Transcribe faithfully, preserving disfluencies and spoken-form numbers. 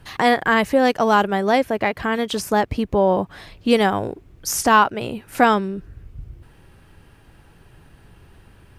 And I feel like a lot of my life, like I kind of just let people, you know, stop me from